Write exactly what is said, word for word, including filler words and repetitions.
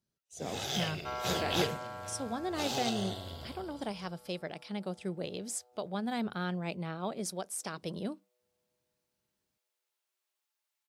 So yeah. What about you? So one that I've been, I don't know that I have a favorite. I kind of go through waves, but one that I'm on right now is What's Stopping You?